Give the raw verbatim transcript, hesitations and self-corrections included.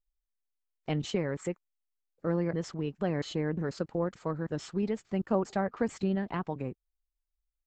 And share six. Earlier this week Blair shared her support for her The Sweetest Thing co-star Christina Applegate.